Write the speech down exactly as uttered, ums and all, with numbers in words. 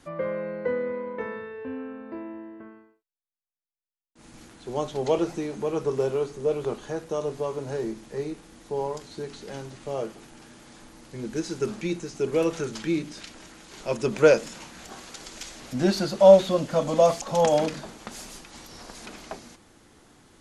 So once more, what is the what are the letters? The letters are Chet, Dalet, Vav, and Hey. Eight, four, six, and five. I mean, this is the beat. This is the relative beat of the breath. This is also in Kabbalah called